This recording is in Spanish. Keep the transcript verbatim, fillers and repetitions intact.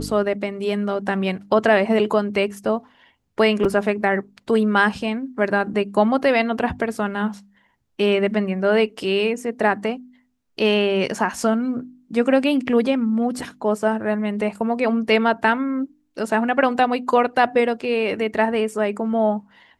o dependiendo también otra vez del contexto, puede incluso afectar tu imagen, ¿verdad? De cómo te ven otras personas, eh, dependiendo de qué se trate. Eh, o sea, son, yo creo que incluye muchas cosas realmente. Es como que un tema tan, o sea, es una pregunta muy corta, pero que detrás de eso hay como